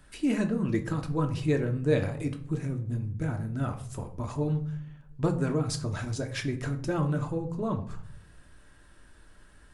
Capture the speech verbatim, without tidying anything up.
If he had only cut one here and there, it would have been bad enough for Pahom, but the rascal has actually cut down a whole clump.